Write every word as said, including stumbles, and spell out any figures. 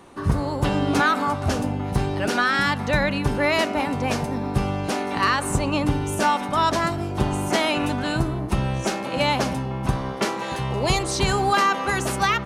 Pulled my harpoon out of my dirty red bandana. I singing softball baby, sang the blues, yeah. Windshield wiper slap